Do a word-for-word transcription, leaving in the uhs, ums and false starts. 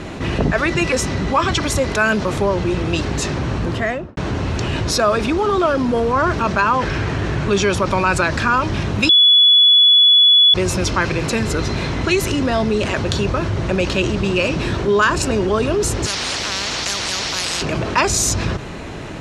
Everything is one hundred percent done before we meet, okay? So if you want to learn more about Luxurious Wealth Online dot com, the business private intensives, please email me at Makeba, M A K E B A, last name Williams, M S